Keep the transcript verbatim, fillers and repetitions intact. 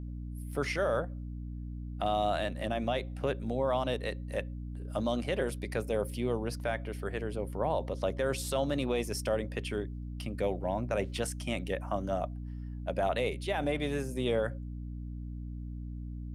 for sure. Uh, and, and I might put more on it at, at among hitters because there are fewer risk factors for hitters overall. But like there are so many ways a starting pitcher can go wrong that I just can't get hung up about age. Yeah, maybe this is the year